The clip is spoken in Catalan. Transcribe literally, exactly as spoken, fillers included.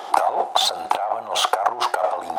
Cal centraven els carros cap a l'interior